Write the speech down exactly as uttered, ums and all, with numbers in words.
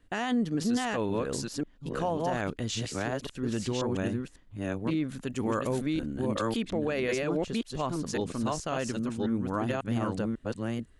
And Missus Colville, he called out as she passed through the doorway. Yeah, leave the door open and keep away as much as possible from the side of the room where I have held up but laid.